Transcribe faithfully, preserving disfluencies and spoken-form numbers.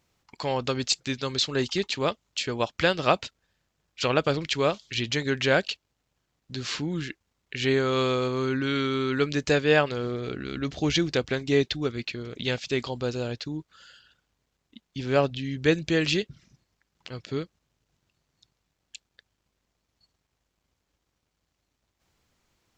quand dans mes, tic- dans mes sons likés, tu vois, tu vas voir plein de rap. Genre là, par exemple, tu vois, j'ai Jungle Jack, de fou. j- J'ai euh, le l'homme des tavernes, euh, le, le projet où t'as plein de gars et tout, avec euh, il y a un feat avec Grand Bazar et tout. Il va y avoir du Ben P L G, un peu.